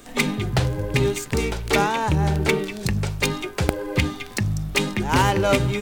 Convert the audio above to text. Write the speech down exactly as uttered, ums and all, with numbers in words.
Just keep riding. I love you.